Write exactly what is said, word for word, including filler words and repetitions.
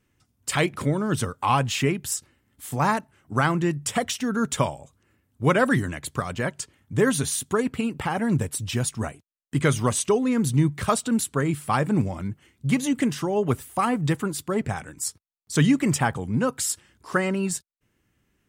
Tight corners or odd shapes? Flat, rounded, textured, or tall? Whatever your next project, there's a spray paint pattern that's just right. Because Rust-Oleum's new Custom Spray five in one gives you control with five different spray patterns. So you can tackle nooks, crannies,